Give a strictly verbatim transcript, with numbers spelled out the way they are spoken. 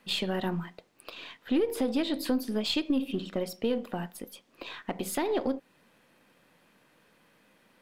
аромат. Флюид содержит солнцезащитный фильтр эс пи эф двадцать. Описание от